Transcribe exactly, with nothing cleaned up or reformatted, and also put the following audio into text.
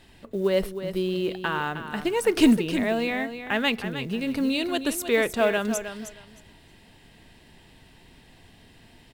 with, with the, the um, um, I think I said convene, convene earlier. earlier. I meant commune. I meant he can commune, commune with the spirit, with the spirit totems. totems